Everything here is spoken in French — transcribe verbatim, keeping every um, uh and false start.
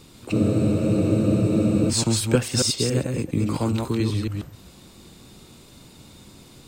Son superficielle a une grande cohésion.